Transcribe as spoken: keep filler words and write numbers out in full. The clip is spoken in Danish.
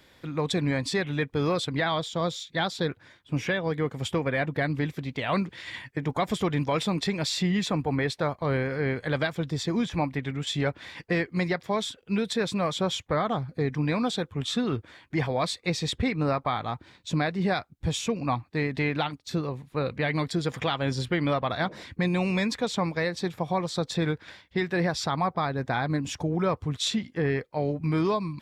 lov til at nuancere det lidt bedre, som jeg også, også jeg selv som socialrådgiver kan forstå, hvad det er, du gerne vil, fordi det er jo en, du kan godt forstå, at det er en voldsom ting at sige som borgmester, øh, eller i hvert fald det ser ud som om det er det, du siger. Øh, men jeg får også nødt til at, sådan, at så spørge dig, øh, du nævner selv politiet, vi har jo også S S P-medarbejdere, som er de her personer, det, det er lang tid, og vi har ikke nok tid til at forklare, hvad S S P-medarbejdere er, men nogle mennesker, som reelt set forholder sig til hele det her samarbejde, der er mellem skole og politi, øh, og møder